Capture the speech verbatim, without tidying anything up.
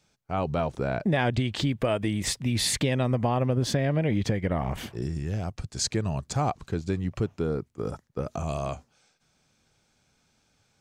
How about that? Now, do you keep uh, the, the skin on the bottom of the salmon, or you take it off? Yeah, I put the skin on top, because then you put the, the, the uh,